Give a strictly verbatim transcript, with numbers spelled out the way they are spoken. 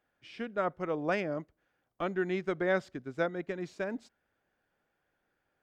should not put a lamp underneath a basket. Does that make any sense?